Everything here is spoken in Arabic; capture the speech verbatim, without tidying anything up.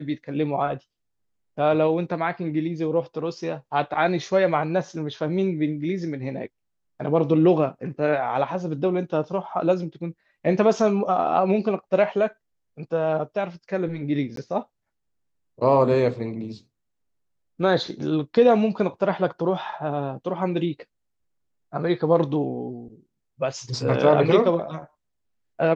بيتكلموا عادي. فلو انت معاك انجليزي ورحت روسيا هتعاني شويه مع الناس اللي مش فاهمين بالانجليزي من هناك. يعني برضو اللغه انت على حسب الدوله اللي انت هتروحها لازم تكون. يعني انت مثلا آه، ممكن اقترح لك، انت بتعرف تتكلم انجليزي صح؟ اه، ليا في الانجليزي. ماشي. كده ممكن اقترح لك تروح آه، تروح امريكا. امريكا برضو، انت بس سافرتها آه، قبل امريكا كده؟ بقى.